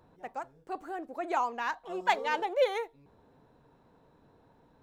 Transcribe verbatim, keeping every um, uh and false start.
แต่ก็เพื่อเพื่อนกูก็ยอมนะมึงแต่งงานทั้งที